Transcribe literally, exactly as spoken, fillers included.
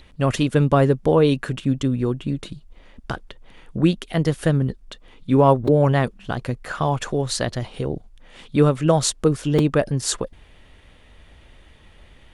Not even by the boy could you do your duty, but, weak and effeminate, you are worn out like a cart-horse at a hill. You have lost both labour and sweat.